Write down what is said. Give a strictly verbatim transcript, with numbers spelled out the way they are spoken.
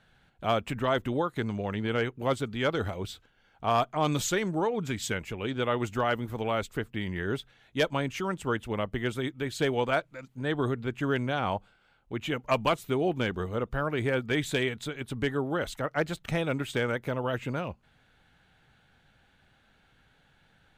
uh, to drive to work in the morning than I was at the other house. Uh, on the same roads, essentially, that I was driving for the last fifteen years, yet my insurance rates went up because they, they say, well, that, that neighborhood that you're in now, which abuts the old neighborhood, apparently has, they say it's a, it's a bigger risk. I, I just can't understand that kind of rationale.